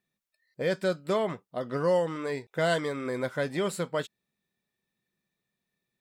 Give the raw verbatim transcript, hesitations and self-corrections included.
Этот дом, огромный, каменный, находился почти